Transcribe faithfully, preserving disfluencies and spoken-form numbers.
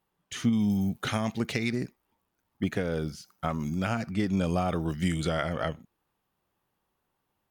too complicated because I'm not getting a lot of reviews. I, I,